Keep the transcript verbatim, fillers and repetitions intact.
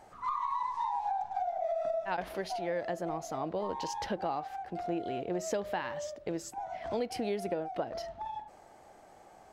Our first year as an ensemble, it just took off completely. It was so fast. It was only two years ago, but